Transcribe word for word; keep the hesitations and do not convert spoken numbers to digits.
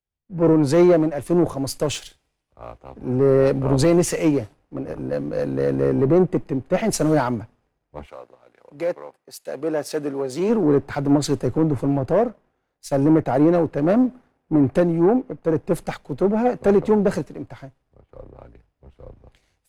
برونزيه من ألفين وخمستاشر اه طبعا برونزيه نسائيه من لبنت بتمتحن ثانويه عامه ما شاء الله عليها. جت استقبلها السيد الوزير والاتحاد المصري للتايكوندو في المطار، سلمت علينا وتمام. من تاني يوم ابتدت تفتح كتبها، تالت يوم دخلت الامتحان. ما شاء الله عليها ما شاء الله.